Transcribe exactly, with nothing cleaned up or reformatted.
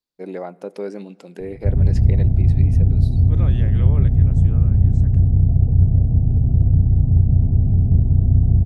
Se levanta todo ese montón de gérmenes que hay en el piso y se los... Bueno, y el globo le que la ciudad ahí saca.